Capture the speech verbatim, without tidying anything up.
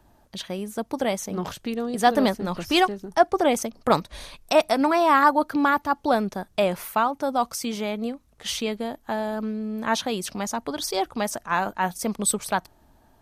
as raízes apodrecem. Não respiram e Exatamente, não respiram, certeza. apodrecem. Pronto. É, não é a água que mata a planta, é a falta de oxigênio que chega um, às raízes. Começa a apodrecer, começa, há, há sempre no substrato